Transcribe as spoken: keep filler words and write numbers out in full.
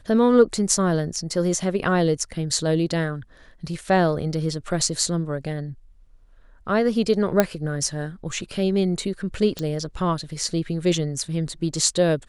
Clement looked in silence until his heavy eyelids came slowly down, and he fell into his oppressive slumber again. Either he did not recognize her, or she came in too completely as a part of his sleeping visions for him to be disturbed